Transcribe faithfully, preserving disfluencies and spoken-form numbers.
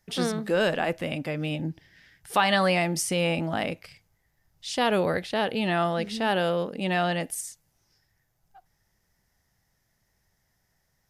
which mm. is good, I think. I mean, finally I'm seeing like shadow work, shadow, you know, like mm-hmm. shadow, you know, and it's,